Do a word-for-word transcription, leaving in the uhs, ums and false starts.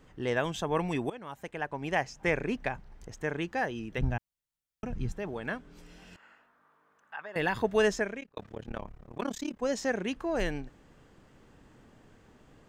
le da un sabor muy bueno, hace que la comida esté rica, esté rica y tenga y esté buena. A ver, ¿el ajo puede ser rico? Pues no. Bueno, sí, puede ser rico en...